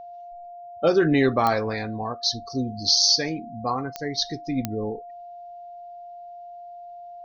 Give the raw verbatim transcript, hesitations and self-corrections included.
Other nearby landmarks include the Saint Boniface Cathedral